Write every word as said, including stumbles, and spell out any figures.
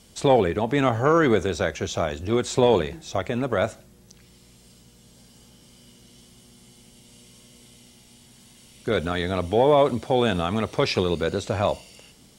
Slowly. Don't be in a hurry with this exercise. Do it slowly. Suck in the breath. Good. Now you're going to blow out and pull in. I'm going to push a little bit just to help.